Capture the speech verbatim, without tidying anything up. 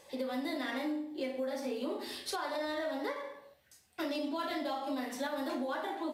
இது வந்து நனைய கூட செய்யும். ஸோ அதனால வந்து அந்த இம்பார்ட்டன்ட் டாக்குமெண்ட்ஸ்லாம் வந்து வாட்டர் ப்ரூஃப்